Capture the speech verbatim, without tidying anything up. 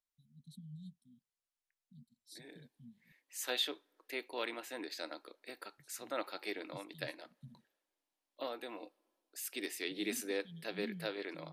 私もないとなんかしっくりこない、えー、最初抵抗ありませんでした？なんかえかそんなのかけるのみたいな。あでも好きですよイギリスで食べる食べるのは。